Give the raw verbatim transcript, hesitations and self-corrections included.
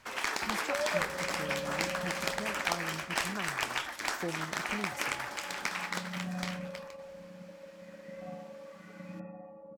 Mister Island Commander, forming a peninsula.